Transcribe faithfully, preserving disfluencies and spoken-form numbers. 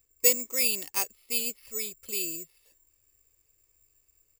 Bin Green at C three, please.